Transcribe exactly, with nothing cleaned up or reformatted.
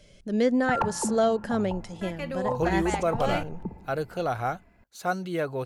The midnight was slow coming to him, but at last it came. आरो खोलाहा सान Diego